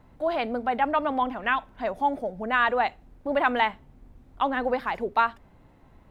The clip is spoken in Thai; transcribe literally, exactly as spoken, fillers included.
กูเห็นมึงไปด้อมๆมองๆแถวหน้าแถวห้องของหัวหน้าด้วยมึงไปทำอะไรเอางานกูไปขายถูกปะ